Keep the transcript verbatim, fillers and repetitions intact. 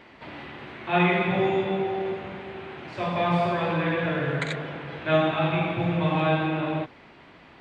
Ayon po sa pastoral letter ng aming pong mahal na